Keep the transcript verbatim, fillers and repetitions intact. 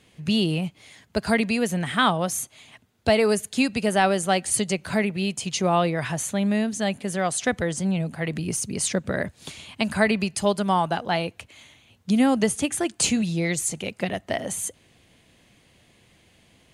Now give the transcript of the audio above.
B, but Cardi B was in the house. But it was cute because I was like, so did Cardi B teach you all your hustling moves? Like, because they're all strippers, and you know, Cardi B used to be a stripper. And Cardi B told them all that, like, you know, this takes like two years to get good at this.